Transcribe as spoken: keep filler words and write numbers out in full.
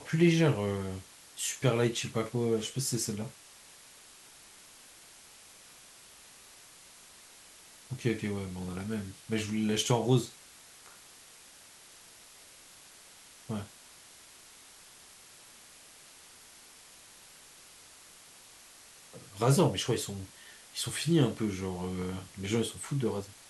Plus légère. euh, Super light, je sais pas quoi. Je sais pas si c'est celle-là. Ok, ok, ouais, bon, on a la même. Mais je voulais l'acheter en rose. Ouais. Razor, mais je crois ils sont, ils sont finis un peu. Genre, euh, les gens ils sont foutent de Razor.